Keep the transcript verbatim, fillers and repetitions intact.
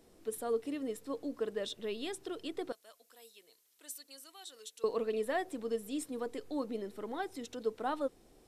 Писало керівництво Укрдержреєстру і Те Пе Пе України. Присутні зауважили, що організації будуть здійснювати обмін інформацією щодо правил